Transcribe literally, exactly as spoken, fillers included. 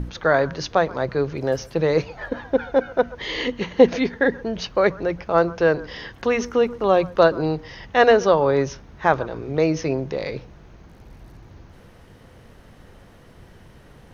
subscribe despite my goofiness today. If you're enjoying the content, please click the like button, and as always, have an amazing day.